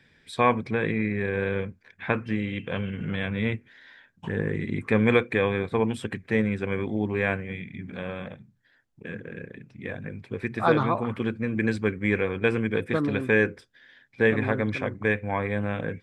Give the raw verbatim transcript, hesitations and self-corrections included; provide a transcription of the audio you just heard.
صعب تلاقي آه، حد يبقى م- يعني ايه، آه، يكملك او يعتبر نصك التاني زي ما بيقولوا، يعني يبقى آه، يعني تبقى في اتفاق انا بينكم ه... انتوا الاتنين بنسبة كبيرة. لازم يبقى في تمام. اختلافات، تلاقي في حاجة تمام مش تمام عاجباك معينة.